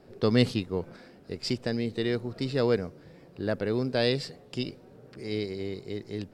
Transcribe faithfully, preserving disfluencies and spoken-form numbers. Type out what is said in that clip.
México exista el Ministerio de Justicia, bueno, la pregunta es que eh, el,